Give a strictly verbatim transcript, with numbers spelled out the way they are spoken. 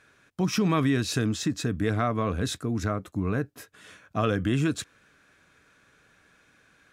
Po Šumavě jsem sice běhával hezkou řádku let, ale běžec